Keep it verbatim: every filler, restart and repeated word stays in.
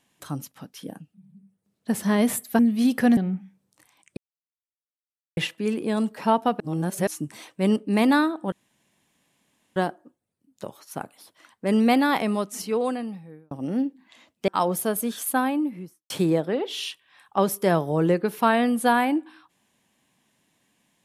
transportieren. Das heißt, wie können Beispiel ihren Körper besonders setzen? Wenn Männer oder, oder doch, sage ich, wenn Männer Emotionen hören, der außer sich sein, hysterisch, aus der Rolle gefallen sein